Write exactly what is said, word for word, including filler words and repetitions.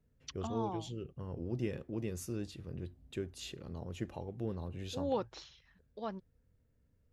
有时候就哦，是嗯五点五点四十几分就就起了，然后去跑个步，然后就去上班。我天，哇，